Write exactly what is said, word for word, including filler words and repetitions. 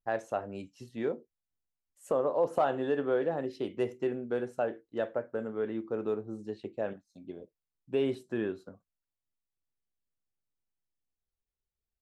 her sahneyi çiziyor. Sonra o sahneleri böyle hani şey defterin böyle say- yapraklarını böyle yukarı doğru hızlıca çeker misin gibi değiştiriyorsun.